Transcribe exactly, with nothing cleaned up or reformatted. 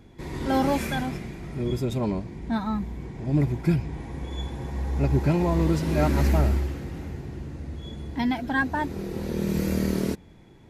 Lurus terus. Lurus terus rono. Heeh. Oh, mlebu gang. Mlebu gang mau lurus lewat aspal. Enek perapat.